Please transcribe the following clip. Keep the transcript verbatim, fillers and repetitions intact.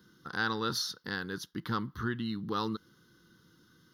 analysts, and it's become pretty well known